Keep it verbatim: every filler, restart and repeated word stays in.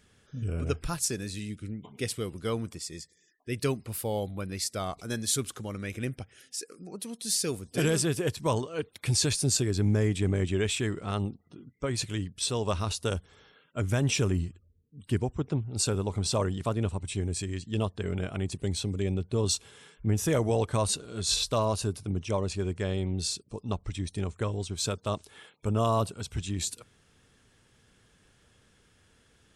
Yeah. But the pattern, as you can guess where we're going with this, is they don't perform when they start, and then the subs come on and make an impact. So what, what does Silva do? It is. It, it, well, it, consistency is a major, major issue, and basically Silva has to eventually give up with them and say that, look, I'm sorry, you've had enough opportunities, you're not doing it, I need to bring somebody in that does. I mean, Theo Walcott has started the majority of the games but not produced enough goals, we've said that. Bernard has produced